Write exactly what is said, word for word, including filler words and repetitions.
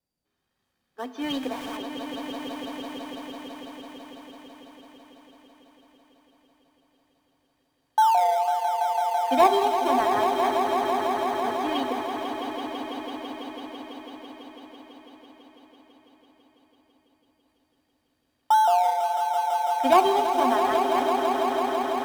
ご注意ください。下り列車が参ります。ご注意ください。下り列車が参ります。